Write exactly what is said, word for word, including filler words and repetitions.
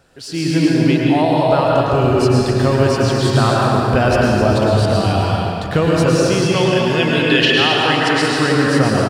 Season will be all about the boots, and Tecovas is your stop for the best in Western style. Tecovas has seasonal and limited edition offerings this spring and summer.